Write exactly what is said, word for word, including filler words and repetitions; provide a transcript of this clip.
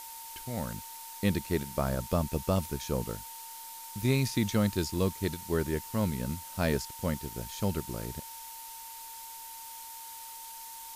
torn, indicated by a bump above the shoulder. The A C joint is located where the acromion, highest point of the shoulder blade,